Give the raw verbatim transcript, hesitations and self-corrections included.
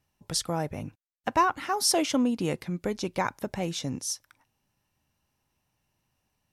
prescribing, about how social media can bridge a gap for patients.